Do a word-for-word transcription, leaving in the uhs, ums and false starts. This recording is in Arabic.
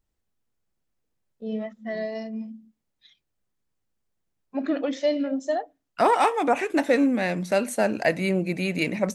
ايه مثلا؟ ممكن نقول فيلم مثلا. اه اه، ما براحتنا، فيلم مسلسل قديم جديد يعني، احنا بس